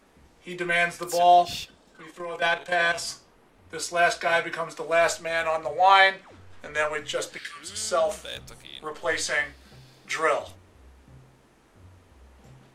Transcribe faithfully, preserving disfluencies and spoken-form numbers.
He demands the ball. We throw that pass. This last guy becomes the last man on the line, and then it just becomes a self-replacing drill.